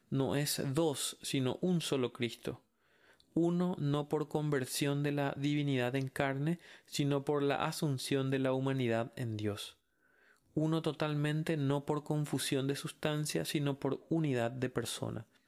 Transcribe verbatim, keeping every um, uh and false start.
no es dos, sino un solo Cristo. Uno no por conversión de la divinidad en carne, sino por la asunción de la humanidad en Dios. Uno totalmente no por confusión de sustancia, sino por unidad de persona.